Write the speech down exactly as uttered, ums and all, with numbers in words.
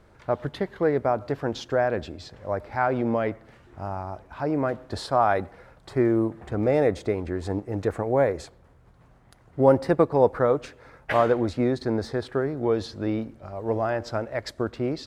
uh, particularly about different strategies, like how you might, uh, how you might decide to, to manage dangers in, in different ways. One typical approach uh, that was used in this history was the uh, reliance on expertise.